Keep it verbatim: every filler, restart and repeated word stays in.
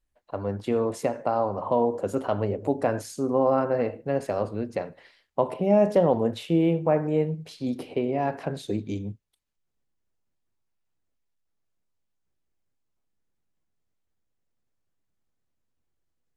他们就吓到，然后可是他们也不甘示弱啊。那些那个小老鼠就讲，OK 啊，这样我们去外面 P K 啊，看谁赢。